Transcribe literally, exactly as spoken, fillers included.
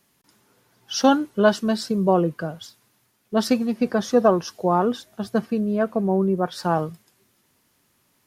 Són les més simbòliques, la significació dels quals es definia com a universal.